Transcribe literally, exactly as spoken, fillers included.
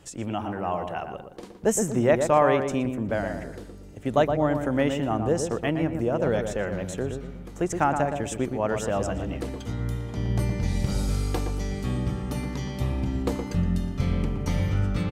It's even a one hundred dollar tablet. This is the X R eighteen from Behringer. If you'd like more information on this or any of the other Xair mixers, please contact your Sweetwater sales engineer.